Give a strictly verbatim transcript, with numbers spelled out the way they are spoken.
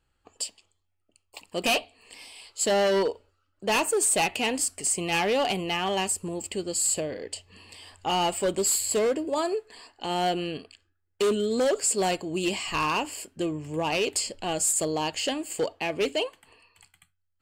Okay, so that's the second scenario, and now let's move to the third. Uh, for the third one, um, it looks like we have the right uh, selection for everything.